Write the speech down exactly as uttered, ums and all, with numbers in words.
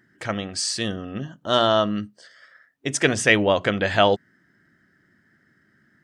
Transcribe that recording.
coming soon. Um, it's going to say welcome to hell.